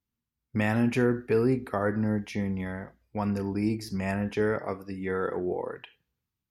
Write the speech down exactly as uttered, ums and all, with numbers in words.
Manager Billy Gardner Junior won the league's Manager of the Year award.